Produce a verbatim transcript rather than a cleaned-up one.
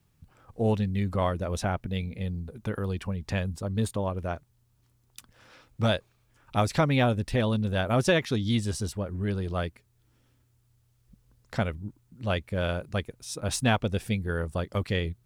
old and new guard that was happening in the early twenty tens. I missed a lot of that. But I was coming out of the tail end of that. I would say actually Yeezus is what really like kind of like uh, like a snap of the finger of like, okay,